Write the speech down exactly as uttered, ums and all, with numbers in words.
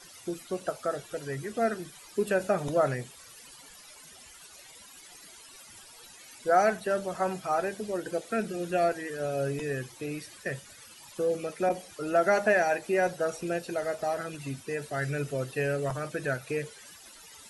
कुछ तो टक्कर टक्कर देगी, पर कुछ ऐसा हुआ नहीं यार। जब हम हारे थे वर्ल्ड कप में दो हजार ये तेईस में, तो मतलब लगा था यार कि यार दस मैच लगातार हम जीते, फाइनल पहुंचे, वहां पे जाके